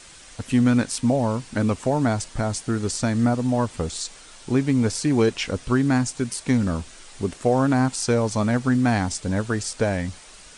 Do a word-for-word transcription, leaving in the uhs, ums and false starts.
A few minutes more, and the foremast passed through the same metamorphosis, leaving the Sea Witch a three-masted schooner, with fore and aft sails on every mast and every stay.